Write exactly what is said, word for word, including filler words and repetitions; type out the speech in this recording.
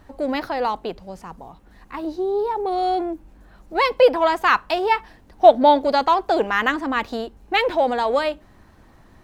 กูไม่เคยลองปิดโทรศัพท์หรอไอ้เหี้ยมึงแม่งปิดโทรศัพท์ไอ้เหี้ยหกโมงกูจะต้องตื่นมานั่งสมาธิแม่งโทรมาแล้วเว้ย